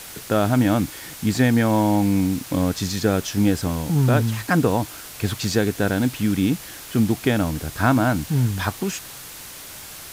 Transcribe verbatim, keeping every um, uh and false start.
하면 이재명 어, 지지자 중에서가 음. 약간 더 계속 지지하겠다라는 비율이 좀 높게 나옵니다. 다만 음. 바꿀 수